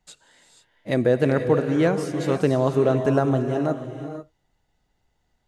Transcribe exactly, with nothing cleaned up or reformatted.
En vez de tener por días, nosotros teníamos durante la mañana